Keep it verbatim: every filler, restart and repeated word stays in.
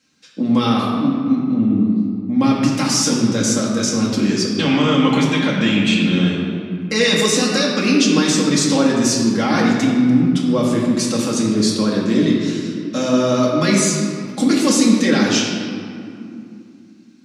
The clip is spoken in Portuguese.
uma, um, uma habitação dessa, dessa natureza. É uma, uma coisa decadente, né? É, você até aprende mais sobre a história desse lugar e tem muito a ver com o que você está fazendo na história dele, uh, mas como é que você interage?